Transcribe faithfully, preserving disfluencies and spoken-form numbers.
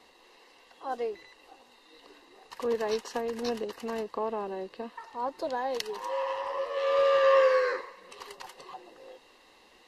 अरे कोई right side में देखना, एक और आ रहा है क्या? हाँ तो रहा है ये।